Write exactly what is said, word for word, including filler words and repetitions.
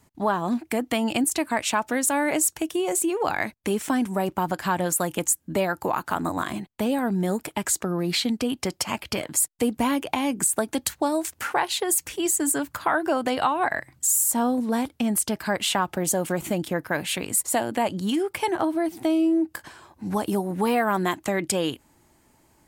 Well, good thing Instacart shoppers are as picky as you are. They find ripe avocados like it's their guac on the line. They are milk expiration date detectives. They bag eggs like the twelve precious pieces of cargo they are. So let Instacart shoppers overthink your groceries so that you can overthink what you'll wear on that third date.